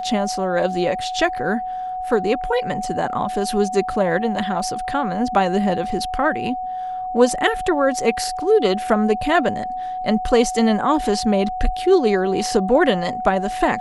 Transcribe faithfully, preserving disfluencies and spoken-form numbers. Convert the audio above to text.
Chancellor of the Exchequer, for the appointment to that office was declared in the House of Commons by the head of his party, was afterwards excluded from the cabinet and placed in an office made peculiarly subordinate by the fact